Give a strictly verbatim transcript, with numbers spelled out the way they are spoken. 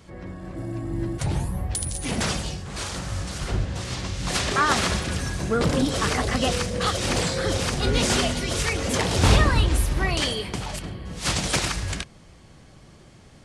I will be Akakage. Initiate retreat! Killing spree!